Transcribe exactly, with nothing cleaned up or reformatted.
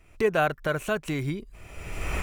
नाट्यदार तरसाचेही